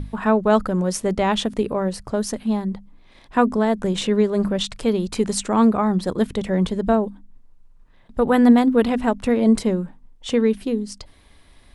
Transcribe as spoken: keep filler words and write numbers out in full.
How welcome was the dash of the oars close at hand! How gladly she relinquished Kitty to the strong arms that lifted her into the boat! But when the men would have helped her into, she refused.